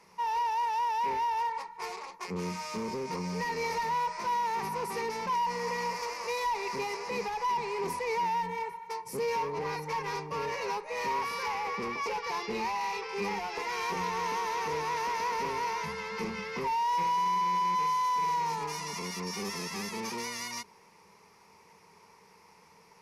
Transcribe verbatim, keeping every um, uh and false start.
Nadie da paso sin padre, ni hay quien viva de ilusiones. Si otras ganan por lo que hace, yo también quiero ganar.